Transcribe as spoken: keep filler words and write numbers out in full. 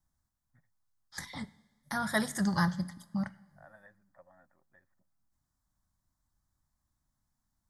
انا خليك تدوق على فكرة مرة. انا لازم طبعا ادوق، لازم.